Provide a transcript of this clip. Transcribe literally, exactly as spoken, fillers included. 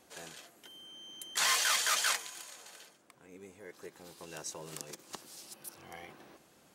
And I even hear a click coming from that solenoid. Alright.